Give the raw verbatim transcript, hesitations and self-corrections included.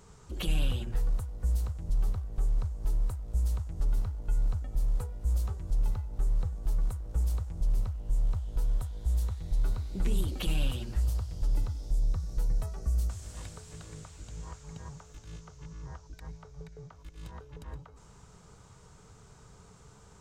Game. B game.